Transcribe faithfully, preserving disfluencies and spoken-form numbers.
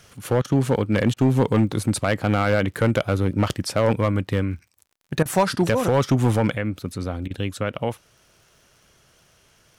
Vorstufe und eine Endstufe und ist ein Zweikanal, die könnte, also macht die Zerrung immer mit dem mit der Vorstufe, mit der oder? Vorstufe vom Amp sozusagen, die trägt so weit auf.